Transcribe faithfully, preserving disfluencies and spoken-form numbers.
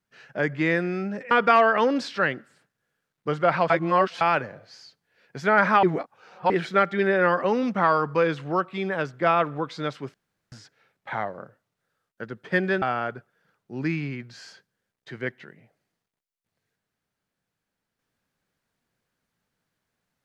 Again, it's not about our own strength, but it's about how our God is. It's not how it's not doing it in our own power, but is working as God works in us with His power. A dependent God leads to victory.